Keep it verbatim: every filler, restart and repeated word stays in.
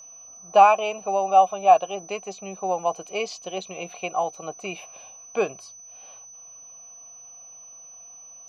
daarin gewoon wel van ja, er is, dit is nu gewoon wat het is. Er is nu even geen alternatief. Punt.